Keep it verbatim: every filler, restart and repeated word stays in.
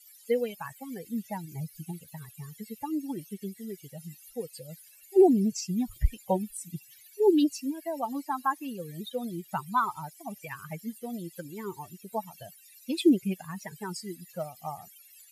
所以我也把这样的印象来提供给大家，就是当如果你最近真的觉得很挫折，莫名其妙被攻击，莫名其妙在网络上发现有人说你仿冒啊、造假，还是说你怎么样哦，一些不好的，也许你可以把它想象是一个呃